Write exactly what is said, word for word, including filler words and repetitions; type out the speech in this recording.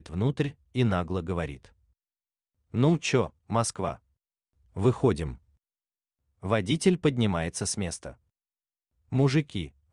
внутрь и нагло говорит: «Ну чё, Москва? Выходим». Водитель поднимается с места. «Мужики,